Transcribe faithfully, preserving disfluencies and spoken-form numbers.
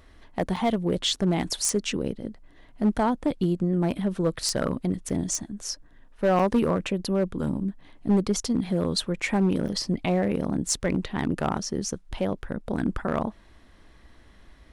at the head of which the manse was situated, and thought that Eden might have looked so in its innocence, for all the orchards were abloom, and the distant hills were tremulous and aerial in springtime gauzes of pale purple and pearl.